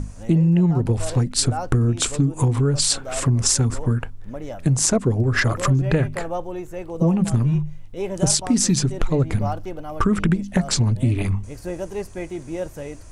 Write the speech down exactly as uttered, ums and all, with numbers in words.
Innumerable flights of birds flew over us from the southward, and several were shot from the deck. One of them, a species of pelican, proved to be excellent eating.